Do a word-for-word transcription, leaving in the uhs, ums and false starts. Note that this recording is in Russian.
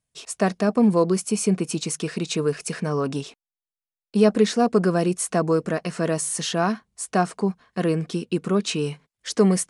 стартапом в области синтетических речевых технологий. Я пришла поговорить с тобой про эф эр эс США, ставку, рынки и прочее, что мы с